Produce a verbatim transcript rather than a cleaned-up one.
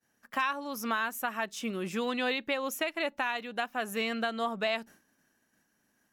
Carlos Massa Ratinho Júnior e pelo secretário da Fazenda, Norberto